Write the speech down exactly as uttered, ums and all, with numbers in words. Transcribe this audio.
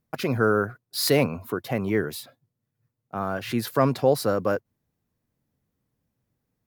watching her sing for ten years. Uh, she's from Tulsa, but